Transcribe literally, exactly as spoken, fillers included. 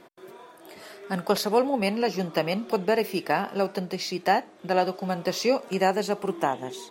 En qualsevol moment l'Ajuntament pot verificar l'autenticitat de la documentació i dades aportades.